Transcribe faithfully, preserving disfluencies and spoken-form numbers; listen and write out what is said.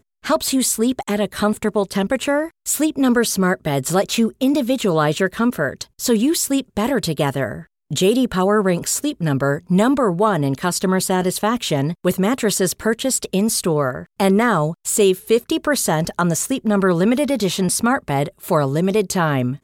Helps you sleep at a comfortable temperature? Sleep Number Smart Beds let you individualize your comfort, so you sleep better together. J D Power ranks Sleep Number number one in customer satisfaction with mattresses purchased in-store. And now, save fifty percent on the Sleep Number Limited Edition Smart Bed for a limited time.